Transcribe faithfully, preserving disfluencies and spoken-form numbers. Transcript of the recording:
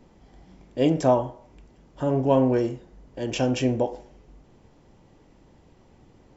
Eng Tow Han Guangwei and Chan Chin Bock